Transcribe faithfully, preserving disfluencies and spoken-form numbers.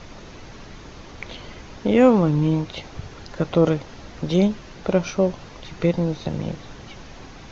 Я в моменте, который день прошел, теперь не заметить.